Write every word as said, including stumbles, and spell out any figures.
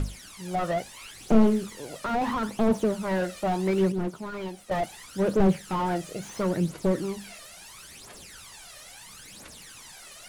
Love it. And I have also heard from many of my clients that work-life balance is so important.